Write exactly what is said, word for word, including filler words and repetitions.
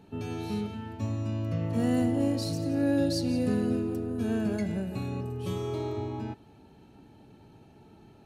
Destrucción.